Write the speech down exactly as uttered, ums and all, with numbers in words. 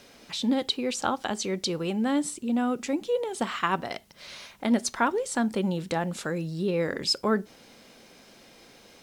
Passionate to yourself as you're doing this. You know, drinking is a habit, and it's probably something you've done for years or